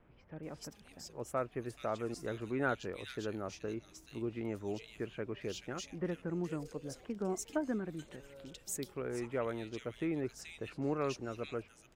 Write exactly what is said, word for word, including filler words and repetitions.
Historia ostatnia. Otwarcie wystawy, jak żeby inaczej, od siedemnastej w godzinie W pierwszego sierpnia. Dyrektor Muzeum Podlaskiego Waldemar Wilczewski. Cykl działań edukacyjnych, też mural na zaplecie